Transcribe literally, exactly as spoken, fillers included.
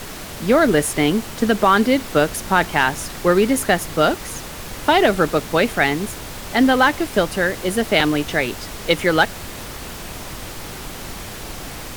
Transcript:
You're listening to the Bonded Books podcast, where we discuss books, fight over book boyfriends, and the lack of filter is a family trait. If you're lucky.